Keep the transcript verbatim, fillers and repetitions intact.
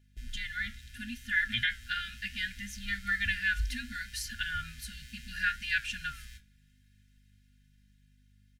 January twenty-third. Okay. Um, again, this year we're going to have two groups, um, so people have the option of